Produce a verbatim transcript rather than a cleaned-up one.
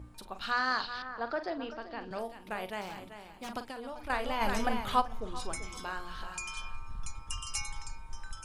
สุขภาพแล้วก็จะมีประกันโรคร้ายแรงอย่างประกันโรคร้ายแรงนี่มันครอบคลุมส่วนไหนบ้างคะ